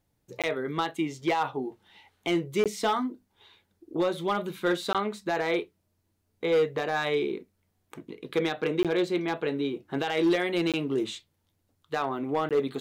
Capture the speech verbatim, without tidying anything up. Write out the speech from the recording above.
ever, Matisyahu. And this song was one of the first songs that I uh, that I que me aprendí, how do you say me aprendí, and that I learned in English. That one, one day, because